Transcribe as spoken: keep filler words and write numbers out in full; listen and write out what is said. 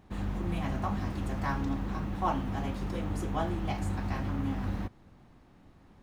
คุณเมย์อาจจะต้องหากิจกรรมพักผ่อนอะไรที่ตัวเองรู้สึกว่ารีแลกซ์กับการทำงาน